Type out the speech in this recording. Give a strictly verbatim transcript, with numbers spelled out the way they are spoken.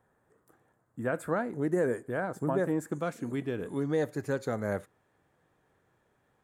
That's right. We did it. Yeah, spontaneous combustion. We did it. We may have to touch on that.